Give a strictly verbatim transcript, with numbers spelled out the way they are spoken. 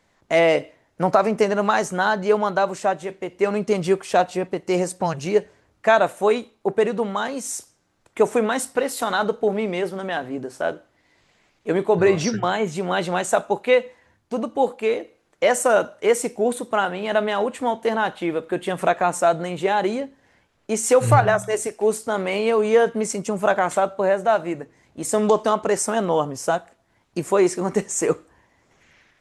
é, não estava entendendo mais nada e eu mandava o chat G P T, eu não entendia o que o chat G P T respondia. Cara, foi o período mais que eu fui mais pressionado por mim mesmo na minha vida, sabe? Eu me cobrei Nossa. demais, demais, demais, sabe por quê? Tudo porque essa, esse curso para mim era a minha última alternativa, porque eu tinha fracassado na engenharia e se eu falhasse uhum. nesse curso também, eu ia me sentir um fracassado pro resto da vida. Isso me botou uma pressão enorme, saca? E foi isso que aconteceu.